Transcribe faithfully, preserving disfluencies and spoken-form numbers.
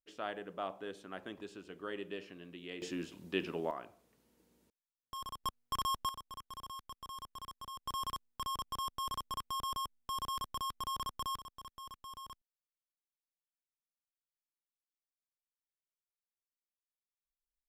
excited about this, and I think this is a great addition into Yaesu's digital line.